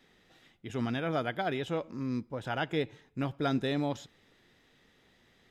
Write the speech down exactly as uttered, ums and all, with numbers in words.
y sus maneras de atacar. Y eso pues hará que nos planteemos